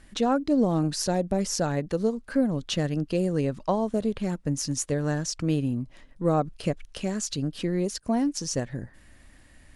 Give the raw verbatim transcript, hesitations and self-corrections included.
jogged along side by side, the Little Colonel chatting gaily of all that had happened since their last meeting. Rob kept casting curious glances at her.